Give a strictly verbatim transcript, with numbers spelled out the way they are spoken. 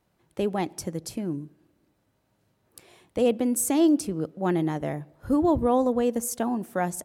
They went to the tomb. They had been saying to one another, "Who will roll away the stone for us